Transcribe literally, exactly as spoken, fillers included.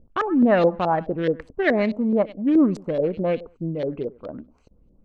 I know by bitter experience, and yet you say it makes no difference.